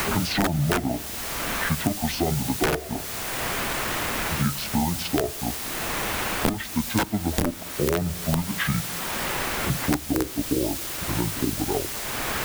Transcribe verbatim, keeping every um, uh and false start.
concerned mother, she took her son to the doctor. The experienced doctor pushed the tip of the hook on through the cheek and clipped off the barb and then pulled it out.